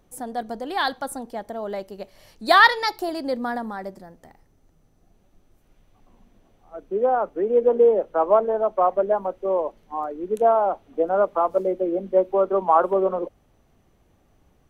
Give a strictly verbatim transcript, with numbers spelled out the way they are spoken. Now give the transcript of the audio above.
ಸಂದರ್ಭದಲ್ಲಿ ಅಲ್ಪಸಂಖ್ಯಾತರ ಓಲೈಕೆಗೆ ಯಾರನ್ನ ಕೇಳಿ ನಿರ್ಮಾಣ ಮಾಡಿದ್ರಂತೆ? ಈಗ ವಿಡಿಯೋದಲ್ಲಿ ಪ್ರಬಲ್ಯರ ಪ್ರಾಬಲ್ಯ ಮತ್ತು ವಿವಿಧ ಜನರ ಪ್ರಾಬಲ್ಯ ಇದೆ, ಏನ್ ಬೇಕು ಆದ್ರೂ ಮಾಡ್ಬೋದು ಅನ್ನೋದು